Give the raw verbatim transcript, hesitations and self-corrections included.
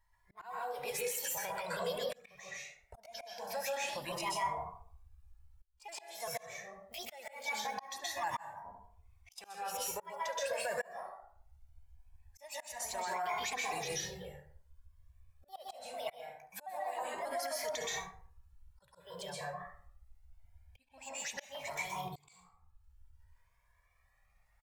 Mało niebieskich spotkał Dominik. To coś powiedział. Cześć, Zosiu. Witaj w naszym magicznym parku. Chciałabym spróbować czegoś nowego. Zawsze chciałam jakiś przyjrzeć mnie. Nie, dziękuję. Wolę moją wodę z syczyczą. Odpowiedziała. Pikuś uśmiechnął się.